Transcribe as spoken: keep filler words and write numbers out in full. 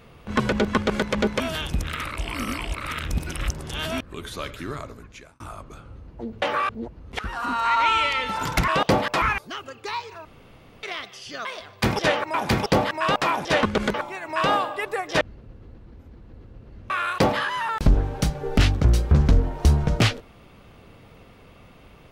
Looks like you're out of a job. Uh, he is. Not the gator. Get that shit. Get him on. Get him on. Get him on. Get that guy.